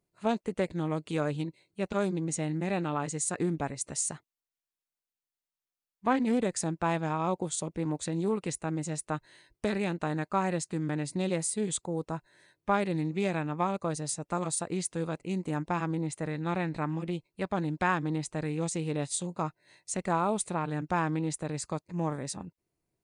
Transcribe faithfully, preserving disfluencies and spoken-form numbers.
kvanttiteknologioihin ja toimimiseen merenalaisessa ympäristössä. Vain yhdeksän päivää AUKUS-sopimuksen julkistamisesta perjantaina kahdeskymmenesneljäs syyskuuta Bidenin vieraana Valkoisessa talossa istuivat Intian pääministeri Narendra Modi, Japanin pääministeri Yoshihide Suga sekä Australian pääministeri Scott Morrison.